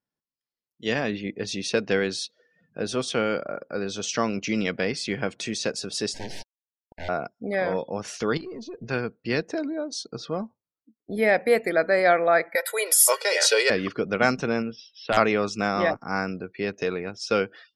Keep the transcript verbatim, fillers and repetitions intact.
Yeah, as you, as you said, there is there's also uh, there's a strong junior base. You have two sets of sisters, uh, yeah. or, or three. Is it the Pietelias as well? Yeah, Pietila, they are like uh, twins. Okay, yeah. So yeah, you've got the Rantanens, Sarios now, yeah. and the Pietelias. So